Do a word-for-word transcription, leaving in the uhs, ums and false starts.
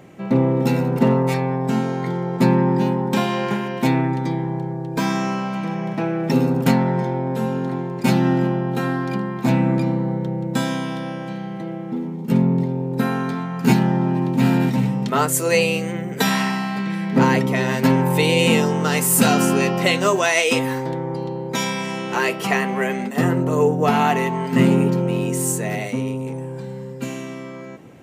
Muscling, I can feel myself slipping away. I can't remember what it made me say.